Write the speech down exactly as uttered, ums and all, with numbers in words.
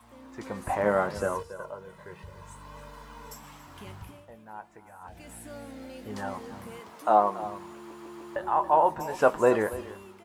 to compare ourselves to other Christians and not to God. You know, um, I'll, I'll open this up later.